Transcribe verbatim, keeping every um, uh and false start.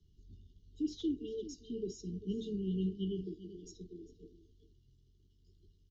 Christian Alex Peterson, engineering and edited the video.